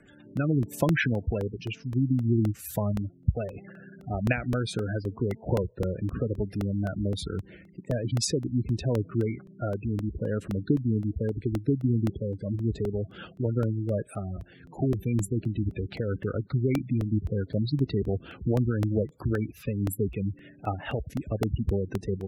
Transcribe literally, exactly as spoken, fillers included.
not only functional play, but just really, really fun play. Uh, Matt Mercer has a great quote, the incredible D M Matt Mercer. Uh, he said that you can tell a great uh, D and D player from a good D and D player because a good D and D player comes to the table wondering what uh, cool things they can do with their character. A great D and D player comes to the table wondering what great things they can uh, help the other people at the table